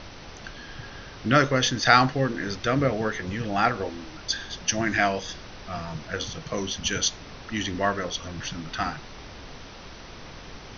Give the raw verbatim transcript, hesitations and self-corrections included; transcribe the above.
Another question is, how important is dumbbell work in unilateral movements, joint health, um, as opposed to just using barbells one hundred percent of the time?